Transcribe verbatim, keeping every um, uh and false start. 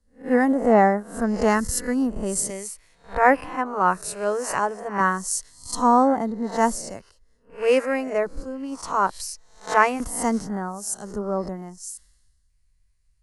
Here and there, from damp springy places, dark hemlocks rose out of the mass, tall and majestic, wavering their plumy tops, giant sentinels of the wilderness.